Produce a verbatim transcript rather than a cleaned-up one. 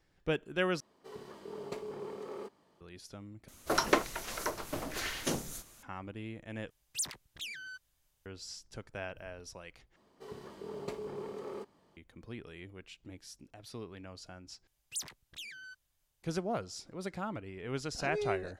But there was released some comedy, and it took that as like completely, which makes absolutely no sense. Because it was, it was a comedy. It was a satire. I mean,